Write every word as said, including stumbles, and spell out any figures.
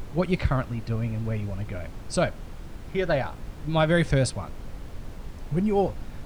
what you're currently doing and where you want to go. So here they are. My very first one. When you're